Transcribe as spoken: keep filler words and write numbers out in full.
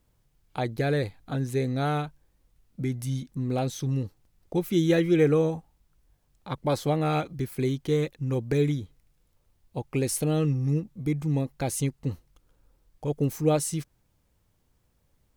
Ajale anzenga bedi mlansumu. Kofi yajuelelo akpasoanga befleike nobeli oklesran nu beduma kasieku kokun fluasi